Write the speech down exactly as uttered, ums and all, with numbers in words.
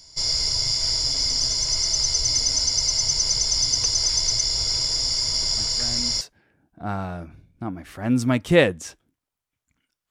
My friends, uh, not my friends, my kids